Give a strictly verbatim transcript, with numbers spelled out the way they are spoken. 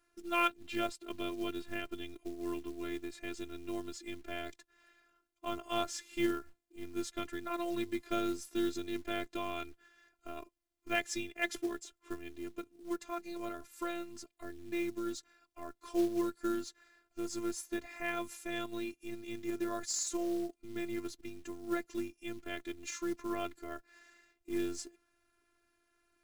It's not just about what is happening a world away. This has an enormous impact on us here in this country, not only because there's an impact on uh, vaccine exports from India, but we're talking about our friends, our neighbors, our co-workers, those of us that have family in India. There are so many of us being directly impacted, and Sri Paradkar is